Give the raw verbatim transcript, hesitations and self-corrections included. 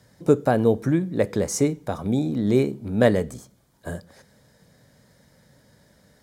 On ne peut pas non plus la classer parmi les maladies. Hein.